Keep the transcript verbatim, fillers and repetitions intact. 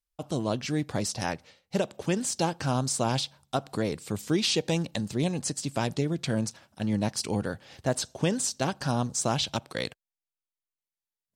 the luxury price tag. Hit up quince.com slash upgrade for free shipping and three sixty-five day returns on your next order. That's quince.com slash upgrade.